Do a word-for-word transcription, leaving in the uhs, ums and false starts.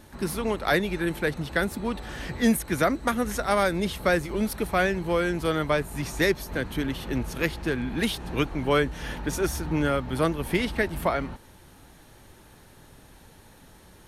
gesungen und einige dann vielleicht nicht ganz so gut. Insgesamt machen sie es aber nicht, weil sie uns gefallen wollen, sondern weil sie sich selbst natürlich ins rechte Licht rücken wollen. Das ist eine besondere Fähigkeit, die vor allem